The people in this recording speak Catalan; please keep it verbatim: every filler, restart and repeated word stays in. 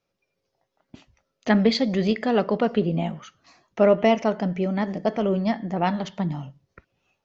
També s'adjudica la Copa Pirineus, però perd el Campionat de Catalunya davant l'Espanyol.